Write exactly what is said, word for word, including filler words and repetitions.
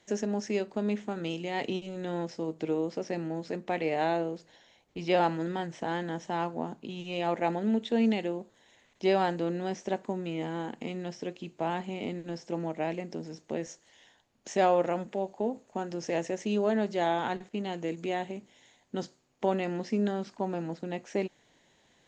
Entonces hemos ido con mi familia y nosotros hacemos emparedados y llevamos manzanas, agua y ahorramos mucho dinero llevando nuestra comida en nuestro equipaje, en nuestro morral. Entonces pues se ahorra un poco cuando se hace así. Bueno, ya al final del viaje nos ponemos y nos comemos una excelente.